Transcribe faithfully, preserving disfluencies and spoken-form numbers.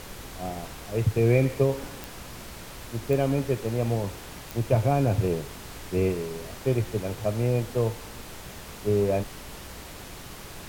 a, a este evento. Sinceramente teníamos muchas ganas de, de hacer este lanzamiento. Eh,